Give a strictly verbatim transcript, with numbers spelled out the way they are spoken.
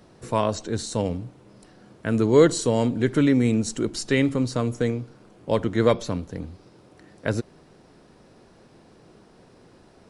fast is som. And the word som literally means to abstain from something or to give up something. As